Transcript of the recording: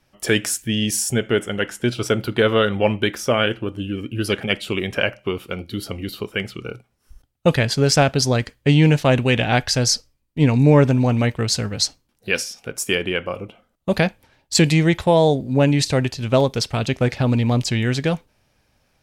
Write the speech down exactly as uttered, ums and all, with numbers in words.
takes these snippets and like stitches them together in one big site where the user can actually interact with and do some useful things with it. Okay, so this app is like a unified way to access, you know, more than one microservice. Yes, that's the idea about it. Okay. So do you recall when you started to develop this project, like how many months or years ago?